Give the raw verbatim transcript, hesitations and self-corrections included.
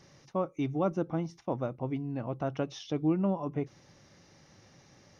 I władze państwowe powinny otaczać szczególną opieką